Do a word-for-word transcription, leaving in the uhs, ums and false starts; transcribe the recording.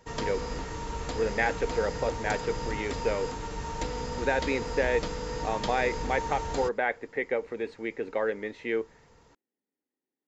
you know, where the matchups are a plus matchup for you. So with that being said, uh, my, my top quarterback to pick up for this week is Gardner Minshew.